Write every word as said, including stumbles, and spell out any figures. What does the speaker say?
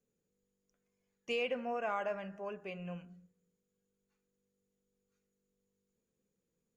தேடுமோர் ஆடவன்போல் பெண்ணும்